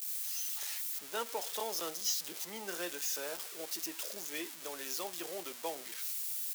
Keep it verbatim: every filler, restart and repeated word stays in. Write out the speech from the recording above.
D'importants indices de minerai de fer ont été trouvés dans les environs de Bang.